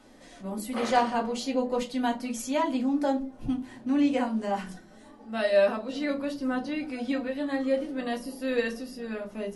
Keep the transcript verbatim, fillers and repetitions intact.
Bon, suis déjà habushiko kostumatuk sial die hundan nu liganda. Ba habushiko kostumatuk hiu berin aliadit bena sus sus fait